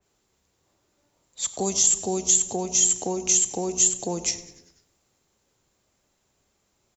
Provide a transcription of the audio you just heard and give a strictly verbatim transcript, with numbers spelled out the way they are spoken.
скотч скотч скотч скотч скотч скотч